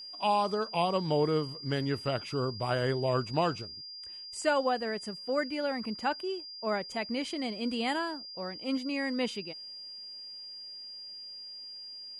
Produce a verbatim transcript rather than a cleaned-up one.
other automotive manufacturer by a large margin. So whether it's a Ford dealer in Kentucky or a technician in Indiana or an engineer in Michigan,